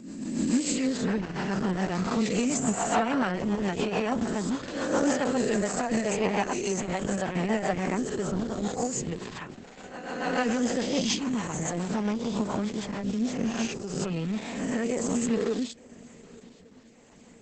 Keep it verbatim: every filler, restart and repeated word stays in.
Und wenigstens zweimal im Monat ihr Erben versucht, uns davon zu überzeugen, dass wir in der Abwesenheit unserer Männer seiner ganz besonderen Großmütter haben. Weil wir uns dafür entschieden haben, seine vermeintlichen Freundlichkeiten nicht in Anspruch zu nehmen, weil er es uns mit Gerüchten